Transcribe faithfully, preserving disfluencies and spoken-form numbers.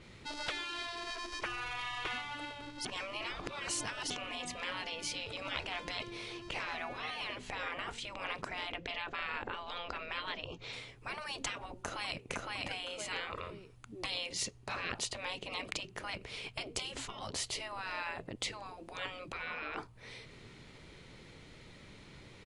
I mean, I want to start from these melodies, you, you might get a bit carried away, and fair enough, you want to create a bit of a, a longer melody. When we double click, click these, um, these parts to make an empty clip, it defaults to a, to a one bar.